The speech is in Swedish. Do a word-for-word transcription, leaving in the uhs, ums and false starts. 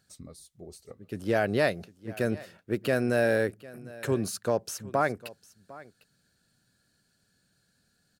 Rasmus Boström. Vilket järngäng. Vilken, vilken eh, kunskapsbank.